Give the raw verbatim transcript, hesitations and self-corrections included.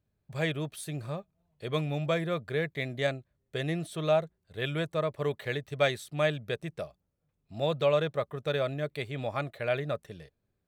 ଭାଇ ରୂପ୍ ସିଂହ ଏବଂ ମୁମ୍ବାଇର ଗ୍ରେଟ୍ ଇଣ୍ଡିଆନ୍ ପେନିନ୍‌ସୁଲାର୍ ରେଲୱେ ତରଫରୁ ଖେଳିଥିବା ଇସ୍ମାଇଲ୍ ବ୍ୟତୀତ ମୋ ଦଳରେ ପ୍ରକୃତରେ ଅନ୍ୟ କେହି ମହାନ ଖେଳାଳି ନଥିଲେ ।